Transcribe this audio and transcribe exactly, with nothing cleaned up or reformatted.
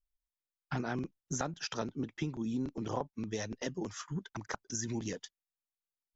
An einem Sandstrand mit Pinguinen und Robben werden Ebbe und Flut am Kap simuliert.